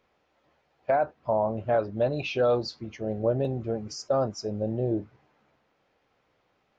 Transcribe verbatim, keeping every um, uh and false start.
Patpong has many shows featuring women doing stunts in the nude.